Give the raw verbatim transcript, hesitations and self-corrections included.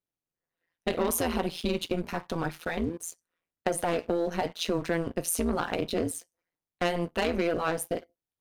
It also had a huge impact on my friends, as they all had children of similar ages, and they realised that